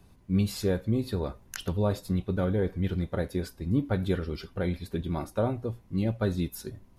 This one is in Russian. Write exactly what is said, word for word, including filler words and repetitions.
Миссия отметила, что власти не подавляют мирные протесты ни поддерживающих правительство демонстрантов, ни оппозиции.